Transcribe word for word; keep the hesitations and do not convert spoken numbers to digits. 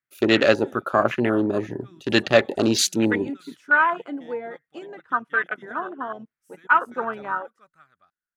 fitted as a precautionary measure to detect any steam For you leaks. to try and wear in the comfort of your own home without going out